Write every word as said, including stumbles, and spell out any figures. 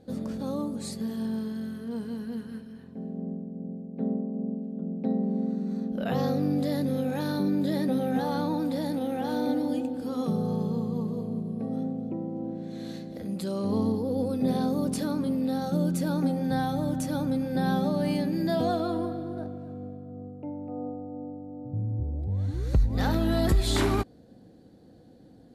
closer. Round and around and around and around we go. And oh, now tell me now, tell me now, tell me now, you know. Not really sure.